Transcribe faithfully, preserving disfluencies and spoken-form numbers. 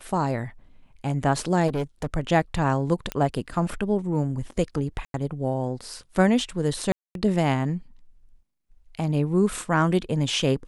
fire, and thus lighted, the projectile looked like a comfortable room with thickly padded walls, furnished with a circular divan and a roof rounded in the shape